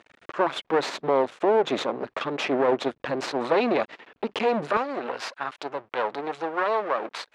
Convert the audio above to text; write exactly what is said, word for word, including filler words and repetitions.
Prosperous small forges on the country roads of Pennsylvania became valueless after the building of the railroads.